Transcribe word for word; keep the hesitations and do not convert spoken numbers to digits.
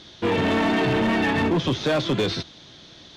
O sucesso desses